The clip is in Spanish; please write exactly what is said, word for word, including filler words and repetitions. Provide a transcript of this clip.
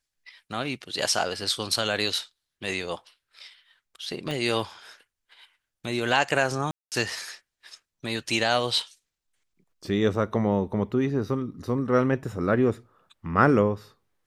¿no? Y pues ya sabes, esos son salarios medio, pues sí, medio, medio lacras, ¿no? Sí, medio tirados. Sí, o sea, como, como tú dices, son, son realmente salarios malos.